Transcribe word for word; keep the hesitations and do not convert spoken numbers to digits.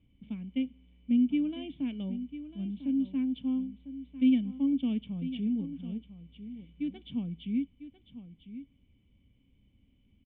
繁殖，名叫拉撒路，渾身生瘡，被人放在財主門口，要得財主，要得財主。